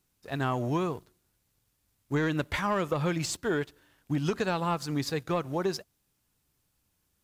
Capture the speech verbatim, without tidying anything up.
and our world. Where in the power of the Holy Spirit, we look at our lives and we say, God, what is